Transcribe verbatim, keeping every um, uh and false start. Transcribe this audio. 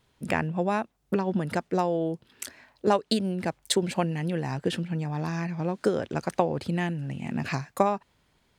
กันเพราะว่าเราเหมือนกับเราเราอินกับชุมชนนั้นอยู่แล้วคือชุมชนเยาวราชเพราะเราเกิดแล้วก็โตที่นั่นอะไรเงี้ยนะคะก็